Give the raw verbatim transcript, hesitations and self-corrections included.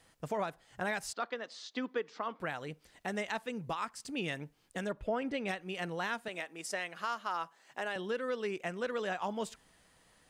the four five, and I got stuck in that stupid Trump rally, and they effing boxed me in, and they're pointing at me and laughing at me, saying, ha ha, and I literally, and literally, I almost